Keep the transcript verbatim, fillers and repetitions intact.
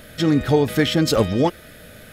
coefficients of one